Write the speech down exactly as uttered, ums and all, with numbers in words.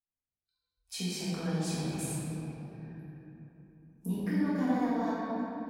注釈は以上です。肉の体は